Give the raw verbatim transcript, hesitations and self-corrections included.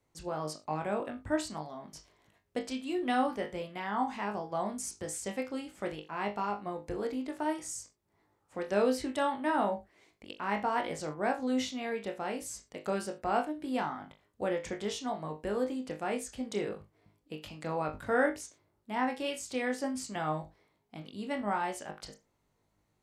as well as auto and personal loans. But did you know that they now have a loan specifically for the iBot mobility device? For those who don't know, the iBot is a revolutionary device that goes above and beyond what a traditional mobility device can do. It can go up curbs, navigate stairs and snow, and even rise up to